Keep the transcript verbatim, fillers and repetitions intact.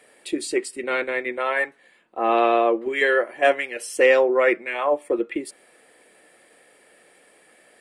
two sixty-nine ninety-nine. Uh, we are having a sale right now for the piece.